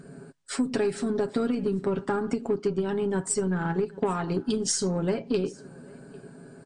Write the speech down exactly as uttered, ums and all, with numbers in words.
Fu tra i fondatori di importanti quotidiani nazionali quali "Il Sole" e